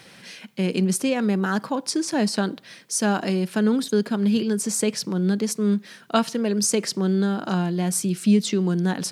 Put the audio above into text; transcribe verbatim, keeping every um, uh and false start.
øh, investerer med meget kort tidshorisont, så øh, for nogens vedkommende helt ned til seks måneder. Det er sådan ofte mellem seks måneder og lad os sige fireogtyve måneder, altså